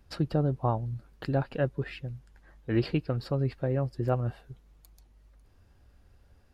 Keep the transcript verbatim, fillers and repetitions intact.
L'instructeur de Brown, Clark Aposhian, le décrit comme sans expérience des armes à feu.